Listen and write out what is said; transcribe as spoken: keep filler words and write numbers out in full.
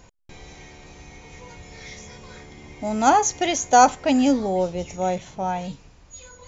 у нас приставка не ловит wi fi